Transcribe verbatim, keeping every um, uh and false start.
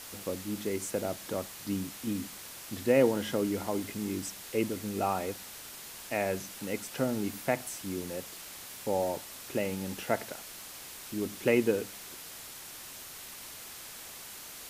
for D J Setup dot D E. And today I want to show you how you can use Ableton Live as an external effects unit for playing in Traktor. You would play the